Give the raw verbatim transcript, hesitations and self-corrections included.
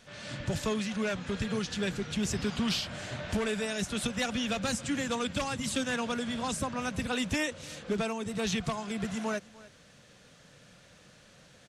pour Fawzi Doulam, côté gauche, qui va effectuer cette touche pour les Verts. Est-ce que ce derby va basculer dans le temps additionnel? On va le vivre ensemble en intégralité. Le ballon est dégagé par Henri Bédimola.